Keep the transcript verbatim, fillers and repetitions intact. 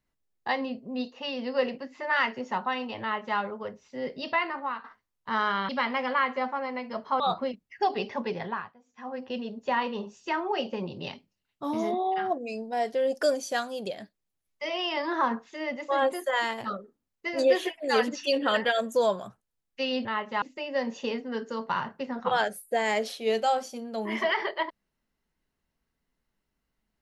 啊，你你可以，如果你不吃辣，就少放一点辣椒。如果吃一般的话，啊、你把那个辣椒放在那个泡里会特别特别的辣，但是它会给你加一点香味在里面，就是这哦，样，明白，就是更香一点。对，很好吃。就是哇这是一塞，种，就是你这是一是你是种茄子经常这样做吗？对于辣椒，是一种茄子的做法，非常好哇吃。塞，学到新东西。